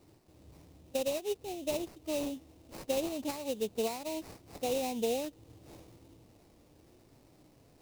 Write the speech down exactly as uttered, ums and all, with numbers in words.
But everything basically stayed on top of the throttles, stayed on board.